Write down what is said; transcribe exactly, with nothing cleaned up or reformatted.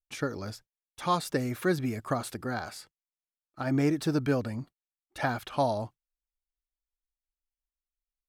shirtless, tossed a frisbee across the grass. I made it to the building, Taft Hall.